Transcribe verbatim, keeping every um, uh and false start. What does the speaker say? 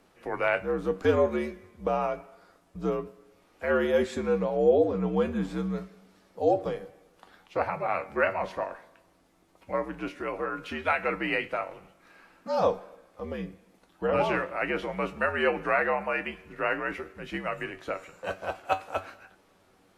for that. There's a penalty by the aeration in the oil and the windage in the oil pan. So how about Grandma's car? Why don't we just drill her? She's not going to be eight thousand. No, I mean, Grandma. Unless I guess unless remember the old drag-on lady, the drag racer, and she might be the exception.